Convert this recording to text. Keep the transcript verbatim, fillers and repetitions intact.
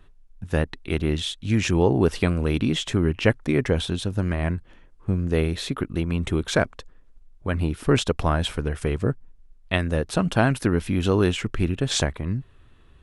that it is usual with young ladies to reject the addresses of the man whom they secretly mean to accept, when he first applies for their favor, and that sometimes the refusal is repeated a second,